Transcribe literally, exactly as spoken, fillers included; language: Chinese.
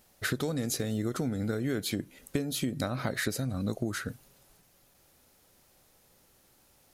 是多年前一个著名的越剧编剧南海十三郎的故事。